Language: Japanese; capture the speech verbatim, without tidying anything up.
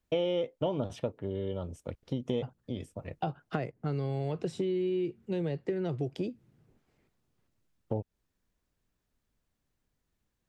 えー、どんな資格なんですか？聞いてあ、いいですかね？あ、はい。あのー私が今やってるのは簿記。お